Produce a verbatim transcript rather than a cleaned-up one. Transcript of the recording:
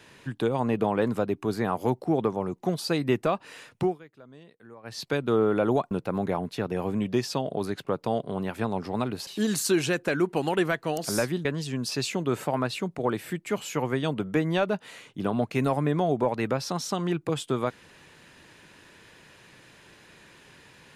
L'agriculteur né dans l'Aisne va déposer un recours devant le Conseil d'État pour réclamer le respect de la loi, notamment garantir des revenus décents aux exploitants. On y revient dans le journal de... Il se jette à l'eau pendant les vacances. La ville organise une session de formation pour les futurs surveillants de baignade. Il en manque énormément au bord des bassins, cinq mille postes vacants.